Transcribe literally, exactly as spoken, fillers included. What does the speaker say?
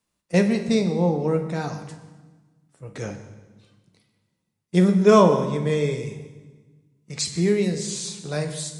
everything will work out for good. Even though you may experience life's